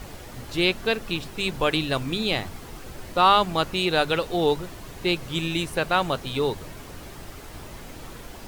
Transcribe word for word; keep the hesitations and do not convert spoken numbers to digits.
जेकर किश्ती बड़ी लम्मी ऐ, तां मती रगड़ होग ते गिल्ली सतह मती होग।